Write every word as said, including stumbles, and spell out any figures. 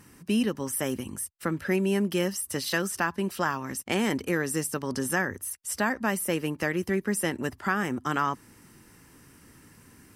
Beatable savings, from premium gifts to show-stopping flowers and irresistible desserts. Start by saving thirty-three percent with Prime on all